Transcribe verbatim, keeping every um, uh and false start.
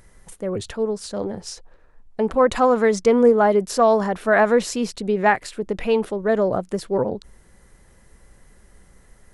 There was total stillness, and poor Tulliver's dimly lighted soul had forever ceased to be vexed with the painful riddle of this world.